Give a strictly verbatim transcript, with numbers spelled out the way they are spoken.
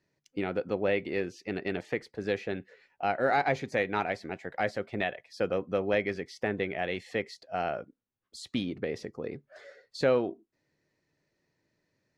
you know, the, the leg is in a, in a fixed position, uh, or I, I should say not isometric, isokinetic. So the, the leg is extending at a fixed uh, speed, basically. So